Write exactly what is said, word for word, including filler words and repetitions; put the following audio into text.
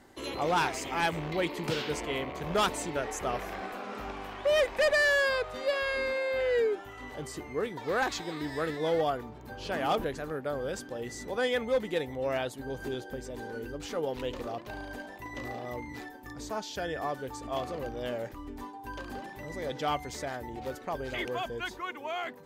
Alas, I am way too good at this game to not see that stuff. We did it! Yay! And see, we're, we're actually going to be running low on shiny objects I've never done with this place. Well, then again, we'll be getting more as we go through this place anyways. I'm sure we'll make it up. Um, I saw shiny objects. Oh, it's over there. It looks like a job for Sandy, but it's probably not Keep worth up it. The good work.